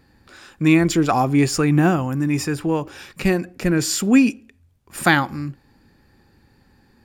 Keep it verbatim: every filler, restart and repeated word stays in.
And the answer is obviously no. And then he says, well, can can a sweet fountain